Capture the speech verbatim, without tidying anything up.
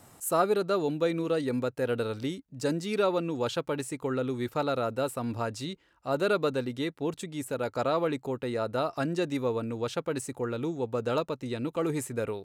ಸಾವಿರದ ಒಂಬೈನೂರ ಎಂಬತ್ತೆರಡರಲ್ಲಿ, ಜಂಜೀರಾವನ್ನು ವಶಪಡಿಸಿಕೊಳ್ಳಲು ವಿಫಲರಾದ ಸಂಭಾಜಿ, ಅದರ ಬದಲಿಗೆ ಪೋರ್ಚುಗೀಸರ ಕರಾವಳಿ ಕೋಟೆಯಾದ ಅಂಜದಿವವನ್ನು ವಶಪಡಿಸಿಕೊಳ್ಳಲು ಒಬ್ಬ ದಳಪತಿಯನ್ನು ಕಳುಹಿಸಿದರು.